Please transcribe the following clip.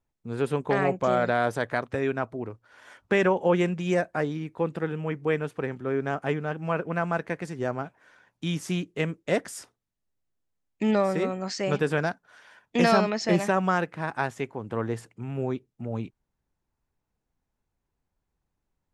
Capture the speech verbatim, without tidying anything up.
Esos son Ah, como entiendo. para sacarte de un apuro. Pero hoy en día hay controles muy buenos, por ejemplo, hay una, hay una, mar- una marca que se llama E C M X, No, no, ¿sí? no ¿No sé. te suena? No, no Esa, me suena. esa marca hace controles muy, muy